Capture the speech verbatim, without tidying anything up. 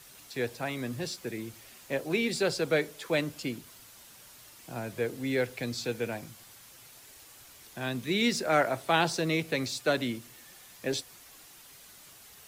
to a time in history, it leaves us about twenty uh, that we are considering. And these are a fascinating study. It's